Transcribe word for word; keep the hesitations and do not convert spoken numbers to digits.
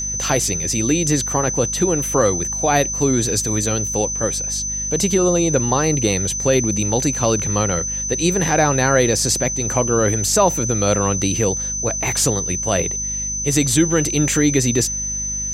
enticing as he leads his chronicler to and fro with quiet clues as to his own thought process, particularly the mind games played with the multicolored kimono that even had our narrator suspecting Kogoro himself of the murder on D-Hill were excellently played. His exuberant intrigue as he dis-